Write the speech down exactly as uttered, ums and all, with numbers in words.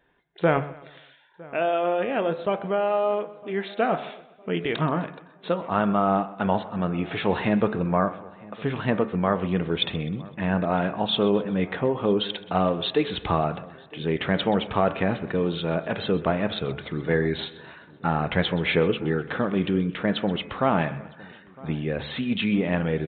So, uh, yeah, let's talk about your stuff. What do you do? All right. So I'm uh, I'm also I'm on the official handbook of the Mar official handbook of the Marvel Universe team, and I also am a co-host of Stasis Pod, which is a Transformers podcast that goes uh, episode by episode through various uh, Transformers shows. We are currently doing Transformers Prime, the uh, C G animated